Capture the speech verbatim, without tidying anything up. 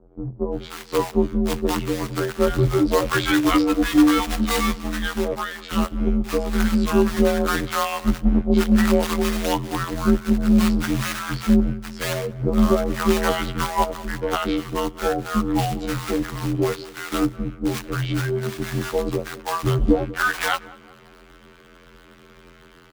Appreciate it.